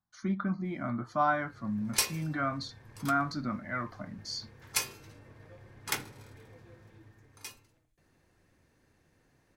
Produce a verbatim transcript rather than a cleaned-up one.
frequently under fire from machine guns mounted on airplanes.